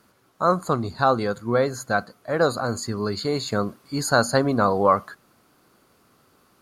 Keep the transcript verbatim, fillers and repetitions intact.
Anthony Elliott grades that "Eros and Civilization" is a seminal work.